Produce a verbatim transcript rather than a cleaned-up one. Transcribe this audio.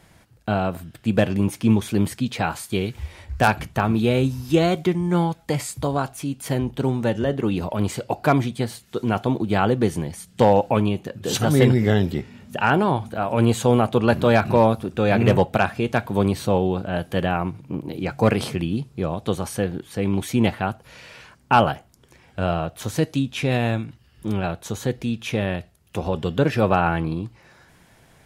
v té berlínské muslimské části, tak tam je jedno testovací centrum vedle druhého. Oni si okamžitě na tom udělali biznis. To oni... T- Sami zase... imigranti. Ano, oni jsou na tohleto jako, to jak jde o prachy, tak oni jsou teda jako rychlí, jo, to zase se jim musí nechat. Ale co se týče, co se týče toho dodržování,